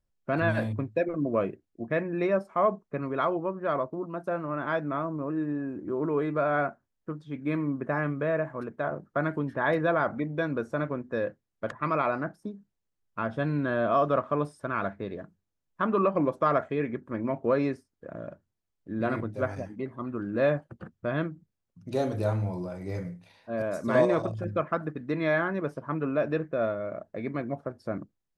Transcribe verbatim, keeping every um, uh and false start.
فانا تمام. كنت سايب الموبايل، وكان ليا اصحاب كانوا بيلعبوا بابجي على طول مثلا، وانا قاعد معاهم يقول يقولوا ايه بقى، شفتش الجيم بتاع امبارح ولا بتاع. فانا كنت عايز العب جدا، بس انا كنت بتحمل على نفسي عشان آه، اقدر اخلص السنه على خير يعني. الحمد لله خلصتها على خير، جبت مجموع كويس آه، اللي انا امم كنت بحلم تمام. بيه الحمد لله. فاهم. جامد يا عم والله جامد. آه، مع اني ما اسطى. كنتش اشطر حد في الدنيا يعني، بس الحمد لله قدرت آه، اجيب مجموع في ثالثه ثانوي.